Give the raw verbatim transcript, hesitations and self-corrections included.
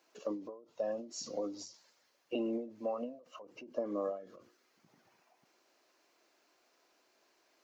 from both ends was in mid-morning for tea time arrival.